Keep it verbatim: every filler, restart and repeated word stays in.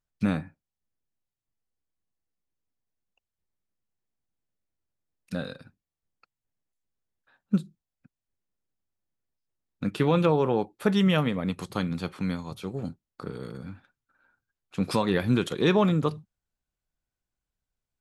네. 네. 기본적으로 프리미엄이 많이 붙어 있는 제품이어가지고 그 좀 구하기가 힘들죠. 일본인도